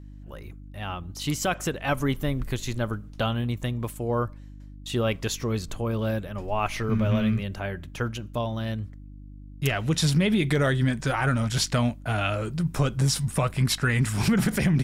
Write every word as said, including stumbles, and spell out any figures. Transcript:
Um, she sucks at everything because she's never done anything before. She like destroys a toilet and a washer mm-hmm. by letting the entire detergent fall in. Yeah, which is maybe a good argument to, I don't know, just don't uh, put this fucking strange woman with amnesia